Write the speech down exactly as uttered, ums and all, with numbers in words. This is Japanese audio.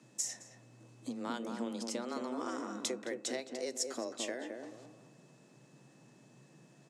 今日本に必要なのは to protect its culture